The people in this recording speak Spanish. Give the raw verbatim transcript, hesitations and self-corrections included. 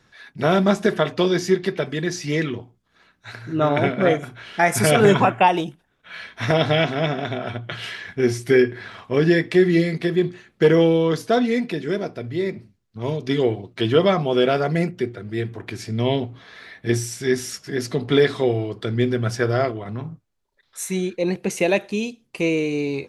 Nada más te faltó decir que también es cielo. No, pues a eso se lo dejo a Cali. Este, oye, qué bien, qué bien. Pero está bien que llueva también, ¿no? Digo, que llueva moderadamente también, porque si no es, es, es complejo también demasiada agua, ¿no? Sí, en especial aquí que